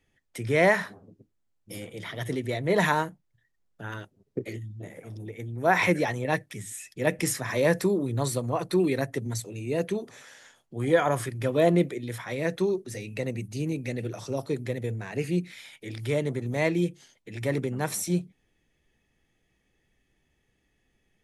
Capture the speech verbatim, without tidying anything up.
تجاه الحاجات اللي بيعملها. الواحد يعني يركز يركز في حياته وينظم وقته ويرتب مسؤولياته، ويعرف الجوانب اللي في حياته زي الجانب الديني، الجانب الأخلاقي، الجانب المعرفي، الجانب المالي، الجانب النفسي.